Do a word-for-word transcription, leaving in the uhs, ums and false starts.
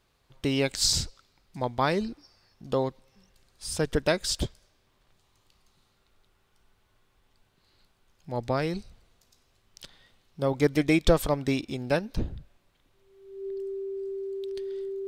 tx mobile dot set text mobile. Now get the data from the indent.